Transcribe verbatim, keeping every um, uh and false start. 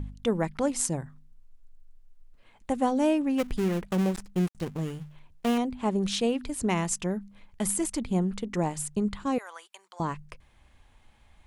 "Directly, sir." The valet reappeared almost instantly, and, having shaved his master, assisted him to dress entirely in black.